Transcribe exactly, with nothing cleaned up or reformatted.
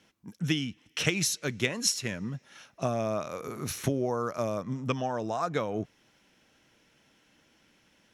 The case against him uh, for uh, the Mar-a-Lago